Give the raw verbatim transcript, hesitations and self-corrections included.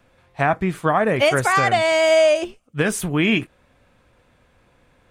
Happy Friday, it's Kristen. It's Friday. This week,